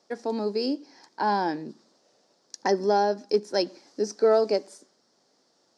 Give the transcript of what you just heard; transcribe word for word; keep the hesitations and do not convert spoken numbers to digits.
Wonderful movie. Um, I love, it's like this girl gets